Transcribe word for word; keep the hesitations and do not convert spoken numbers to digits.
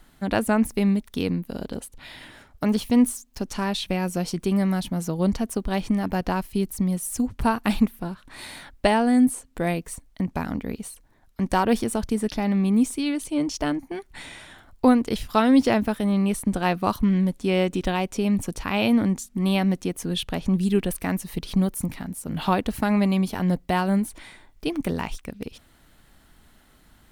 oder sonst wem mitgeben würdest. Und ich finde es total schwer, solche Dinge manchmal so runterzubrechen, aber da fiel es mir super einfach. Balance, Breaks and Boundaries. Und dadurch ist auch diese kleine Miniseries hier entstanden. Und ich freue mich einfach in den nächsten drei Wochen mit dir die drei Themen zu teilen und näher mit dir zu besprechen, wie du das Ganze für dich nutzen kannst. Und heute fangen wir nämlich an mit Balance, dem Gleichgewicht.